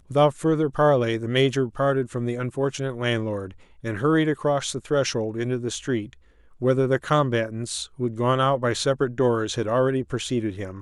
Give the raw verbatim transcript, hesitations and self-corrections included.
Without further parley, the Major parted from the unfortunate landlord, and hurried across the threshold into the street, whither the combatants, who had gone out by separate doors, had already preceded him.